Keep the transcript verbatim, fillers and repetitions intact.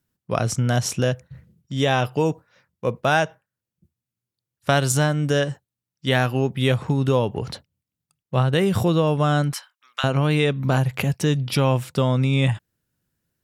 و از نسل یعقوب و بعد فرزند یعقوب یهودا بود. وعده خداوند برای برکت جاودانی